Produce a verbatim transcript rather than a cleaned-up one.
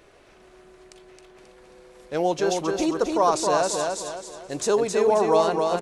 And we'll just, and we'll repeat, just repeat the process, the process until we until do we our do run. run.